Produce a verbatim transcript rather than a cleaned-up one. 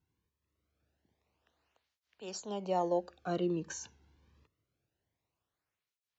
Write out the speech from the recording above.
Песня «Диалог» ремикс.